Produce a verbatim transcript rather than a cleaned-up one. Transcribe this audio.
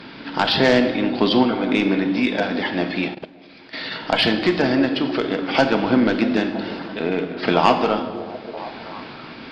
عشان ينقذونا من ايه؟ من الضيقه اللي احنا فيها. عشان كده هنا تشوف حاجه مهمه جدا في العذراء